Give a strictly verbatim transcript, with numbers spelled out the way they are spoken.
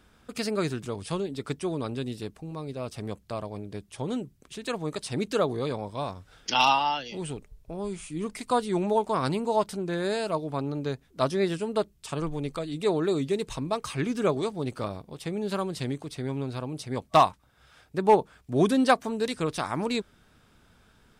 그렇게 생각이 들더라고요. 저는 이제 그쪽은 완전히 이제 폭망이다, 재미없다라고 했는데 저는 실제로 보니까 재밌더라고요, 영화가. 아, 예. 그래서 어이씨, 이렇게까지 욕먹을 건 아닌 것 같은데 라고 봤는데 나중에 이제 좀 더 자료를 보니까 이게 원래 의견이 반반 갈리더라고요, 보니까. 어, 재밌는 사람은 재밌고 재미없는 사람은 재미없다. 근데 뭐 모든 작품들이 그렇죠. 아무리